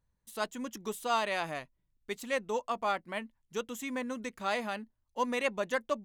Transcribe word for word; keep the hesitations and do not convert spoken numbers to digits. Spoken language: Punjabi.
ਸੱਚਮੁੱਚ ਗੁੱਸਾ ਆ ਰਿਹਾ ਹੈ! ਪਿਛਲੇ ਦੋ ਅਪਾਰਟਮੈਂਟ ਜੋ ਤੁਸੀਂ ਮੈਨੂੰ ਦਿਖਾਏ ਹਨ ਉਹ ਮੇਰੇ ਬਜਟ ਤੋਂ